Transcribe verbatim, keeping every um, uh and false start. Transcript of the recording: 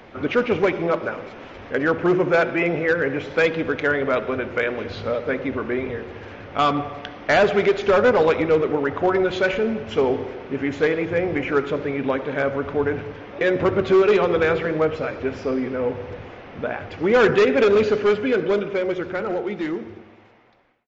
The church is waking up now, and you're proof of that being here, and just thank you for caring about blended families. Uh, thank you for being here. Um, as we get started, I'll let you know that we're recording this session, so if you say anything, be sure it's something you'd like to have recorded in perpetuity on the Nazarene website, just so you know that. We are David and Lisa Frisbee, and blended families are kind of what we do.